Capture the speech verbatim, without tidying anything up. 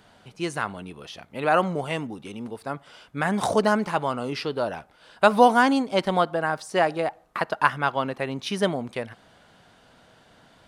یه زمانی باشم. یعنی برام مهم بود، یعنی میگفتم من خودم تواناییشو دارم و واقعا این اعتماد به نفسه اگه حتی احمقانه ترین چیز ممکن